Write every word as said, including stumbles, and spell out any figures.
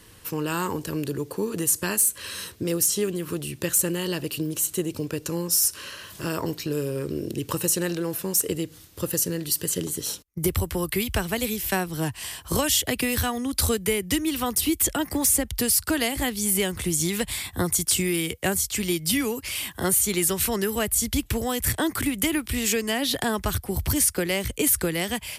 là en termes de locaux, d'espace, mais aussi au niveau du personnel avec une mixité des compétences euh, entre le, les professionnels de l'enfance et des professionnels du spécialisé. Des propos recueillis par Valérie Favre. Roche accueillera en outre dès deux mille vingt-huit un concept scolaire à visée inclusive intitulé, intitulé Duo. Ainsi, les enfants neuroatypiques pourront être inclus dès le plus jeune âge à un parcours préscolaire et scolaire.